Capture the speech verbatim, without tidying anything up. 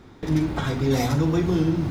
นิ้งตายไปแล้วรู้ไหมมึง